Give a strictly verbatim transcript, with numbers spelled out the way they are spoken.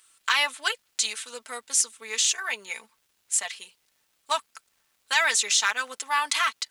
"I have waited to you for the purpose of reassuring you," said he. "Look, there is your shadow with the round hat.